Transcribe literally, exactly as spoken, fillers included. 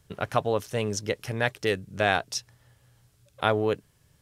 a couple of things get connected that I would